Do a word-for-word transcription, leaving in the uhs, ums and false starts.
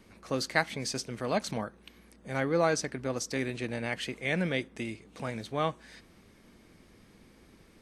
closed captioning system for Lexmark, and I realized I could build a state engine and actually animate the plane as well.